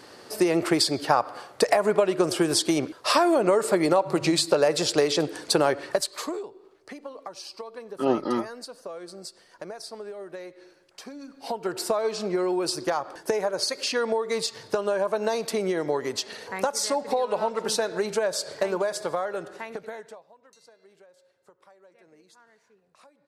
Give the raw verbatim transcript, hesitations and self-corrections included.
the increase in cap to everybody going through the scheme. How on earth have you not produced the legislation to now? It's cruel. People are struggling to find mm-hmm. tens of thousands. I met someone the other day, two hundred thousand euro is the gap. They had a six-year mortgage, they'll now have a nineteen-year mortgage. Thank That's so-called one hundred percent redress Thank in the west of Ireland Thank compared to one hundred percent redress for pyrite in the east.